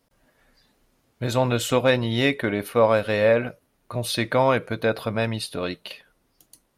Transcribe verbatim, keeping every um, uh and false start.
Mais on ne saurait nier que l'effort est réel, conséquent et peut-être même historique.